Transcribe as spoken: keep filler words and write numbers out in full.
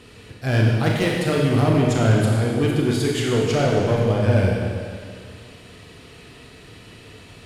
And I can't tell you how many times I lifted a six-year-old child above my head